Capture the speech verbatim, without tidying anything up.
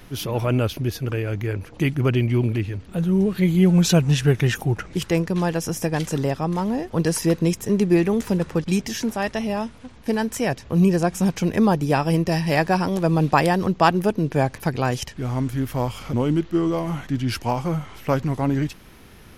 Müsste auch anders ein bisschen reagieren gegenüber den Jugendlichen. Also Regierung ist halt nicht wirklich gut. Ich denke mal, das ist der ganze Lehrermangel und es wird nichts in die Bildung von der politischen Seite her finanziert. Und Niedersachsen hat schon immer die Jahre hinterhergehangen, wenn man Bayern und Baden-Württemberg vergleicht. Wir haben vielfach neue Mitbürger, die die Sprache vielleicht noch gar nicht richtig